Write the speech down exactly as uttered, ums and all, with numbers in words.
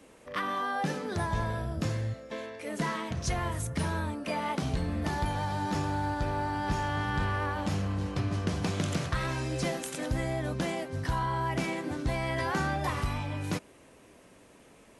Out of love, 'cause I just can't get enough. I'm just a little bit caught in the middle life.